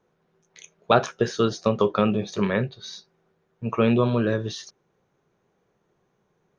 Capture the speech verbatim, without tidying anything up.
Quatro pessoas estão tocando instrumentos? incluindo uma mulher vestida